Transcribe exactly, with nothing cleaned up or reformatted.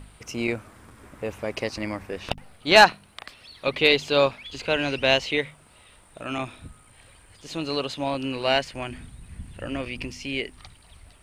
to you if I catch any more fish. Yeah. Okay, so just caught another bass here. I don't know. This one's a little smaller than the last one. I don't know if you can see it